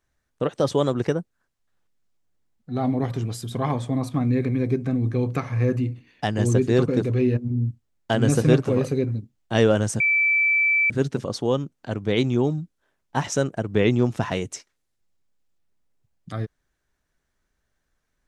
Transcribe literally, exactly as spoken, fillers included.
رحت اسوان قبل كده؟ لا ما روحتش، بس بصراحه اسوان اسمع ان هي جميله جدا والجو بتاعها هادي انا وبيدي طاقه سافرت في ايجابيه يعني. انا والناس هناك سافرت في كويسه جدا. ايوه انا سافرت في اسوان أربعين يوم، احسن أربعين يوم في حياتي.